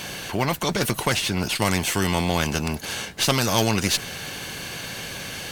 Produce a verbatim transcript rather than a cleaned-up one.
Well, I've got a bit of a question that's running through my mind, and something that I want to discuss.